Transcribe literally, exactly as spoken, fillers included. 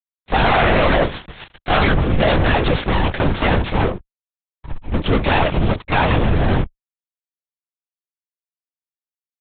Then I just want to content you. You got it.